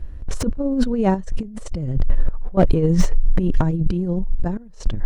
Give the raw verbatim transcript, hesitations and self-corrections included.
Suppose we ask instead, what is the ideal barrister?